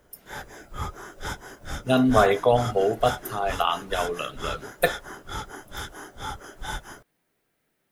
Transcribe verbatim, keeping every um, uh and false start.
因為剛武不太冷又涼涼的